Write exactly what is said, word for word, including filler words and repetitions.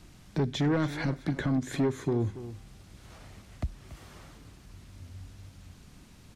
The giraffe had become fearful.